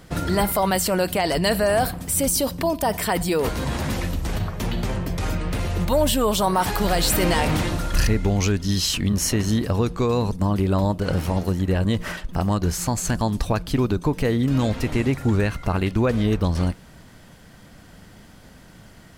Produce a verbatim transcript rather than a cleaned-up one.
L'information locale à neuf heures, c'est sur Pontac Radio. Bonjour Jean-Marc Courage-Sénac. Très bon jeudi, une saisie record dans les Landes. Vendredi dernier, pas moins de cent cinquante-trois kilos de cocaïne ont été découverts par les douaniers dans un